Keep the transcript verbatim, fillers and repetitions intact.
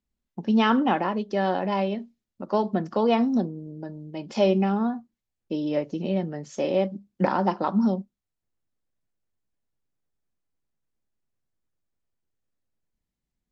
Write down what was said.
một cái nhóm nào đó đi chơi ở đây á, mà cô mình cố gắng mình mình maintain nó, thì ờ, chị nghĩ là mình sẽ đỡ lạc lõng hơn.